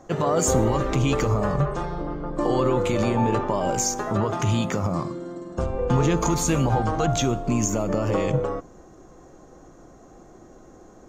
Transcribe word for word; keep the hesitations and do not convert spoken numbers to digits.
मेरे पास वक्त ही कहाँ, औरों के लिए मेरे पास वक्त ही कहाँ। मुझे खुद से मोहब्बत जो इतनी ज्यादा है,